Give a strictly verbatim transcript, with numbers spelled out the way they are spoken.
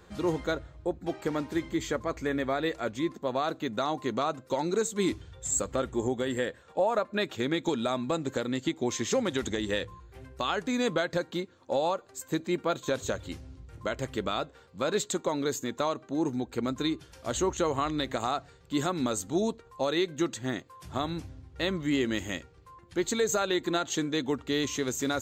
द्रोह कर उप मुख्यमंत्री की शपथ लेने वाले अजीत पवार के दांव के बाद कांग्रेस भी सतर्क हो गई है और अपने खेमे को लामबंद करने की कोशिशों में जुट गई है। पार्टी ने बैठक की और स्थिति पर चर्चा की। बैठक के बाद वरिष्ठ कांग्रेस नेता और पूर्व मुख्यमंत्री अशोक चौहान ने कहा कि हम मजबूत और एकजुट हैं, हम एमवीए में हैं। पिछले साल एकनाथ शिंदे गुट के शिवसेना